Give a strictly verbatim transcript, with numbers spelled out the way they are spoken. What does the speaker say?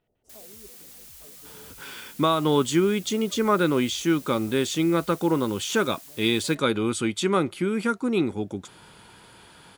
まあ、あのじゅういちにちまでのいっしゅうかんで新型コロナの死者が、えー、世界でおよそいちまんきゅうひゃくにん報告